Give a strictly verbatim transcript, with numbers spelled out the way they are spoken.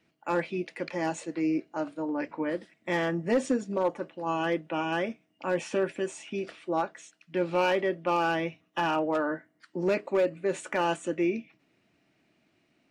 our heat capacity of the liquid, and this is multiplied by our surface heat flux divided by our liquid viscosity,